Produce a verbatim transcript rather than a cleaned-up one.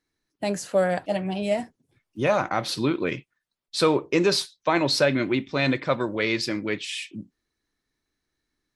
Thanks for getting me here. Yeah, absolutely. So in this final segment, we plan to cover ways in which